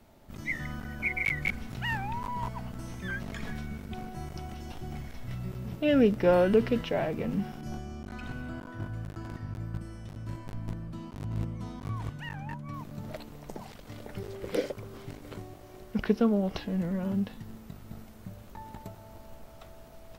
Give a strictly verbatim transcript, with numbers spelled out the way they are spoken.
Here we go, look at dragon. Look at them all turn around.